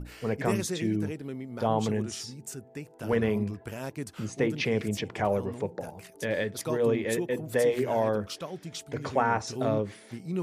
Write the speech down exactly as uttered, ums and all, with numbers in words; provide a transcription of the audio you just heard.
when it comes to dominance, winning, and state championship caliber football. It's really, it, it, they are the class of